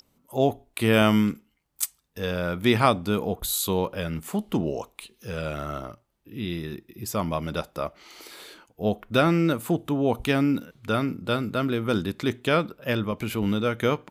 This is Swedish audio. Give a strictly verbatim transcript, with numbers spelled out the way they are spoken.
Och eh, eh, vi hade också en fotowalk eh, i, i samband med detta. Och den fotowalken, den, den, den blev väldigt lyckad. elva personer dök upp